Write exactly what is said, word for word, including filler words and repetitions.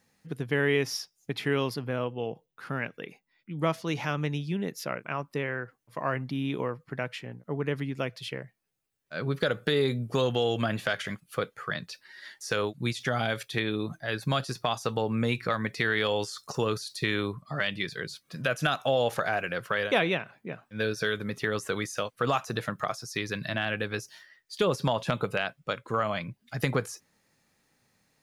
with the various materials available currently. Roughly how many units are out there for R and D or production or whatever you'd like to share? Uh, we've got a big global manufacturing footprint. So we strive to, as much as possible, make our materials close to our end users. That's not all for additive, right? Yeah, yeah, yeah. And those are the materials that we sell for lots of different processes, and, and additive is still a small chunk of that, but growing. I think what's